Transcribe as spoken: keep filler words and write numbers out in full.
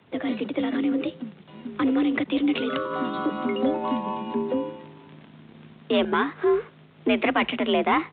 గిడ్డితలాగానే ఉంది. అనుమానం ఇంకా తీరినట్లేదు. ఏమ్మా నిద్ర పట్టడం లేదా?